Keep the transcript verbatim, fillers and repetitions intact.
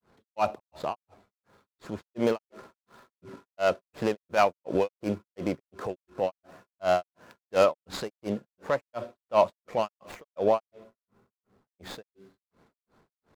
bypass up. This will simulate uh, limit valve not working, maybe being caused by uh, dirt on the seating. Pressure starts to climb up straight away. You see